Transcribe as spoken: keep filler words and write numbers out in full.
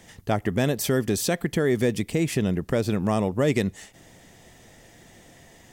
Doctor Bennett served as Secretary of Education under President Ronald Reagan